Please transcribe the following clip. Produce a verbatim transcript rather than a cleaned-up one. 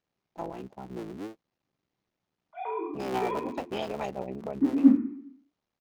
Tàu Anh qua núi. Ngày nào tớ cũng phải nghe cái bài Tàu Anh qua núi.